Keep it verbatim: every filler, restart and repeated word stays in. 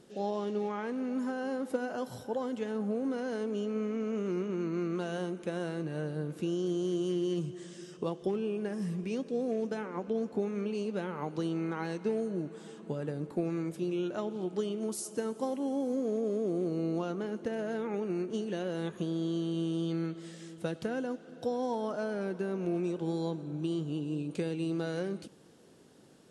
قالوا عنها فأخرجهما مما كانا فيه وقلنا اهبطوا بعضكم لبعض عدو ولكم في الأرض مستقر ومتاع إلى حين فتلقى آدم من ربه كلمات